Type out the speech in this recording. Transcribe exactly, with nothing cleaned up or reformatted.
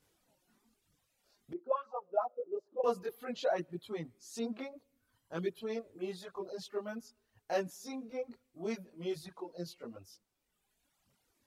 Because of that, the scholars differentiate between singing and between musical instruments and singing with musical instruments.